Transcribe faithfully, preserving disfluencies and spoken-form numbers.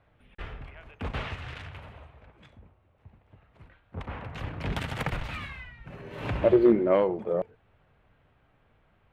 We have the device. How does he know, bro?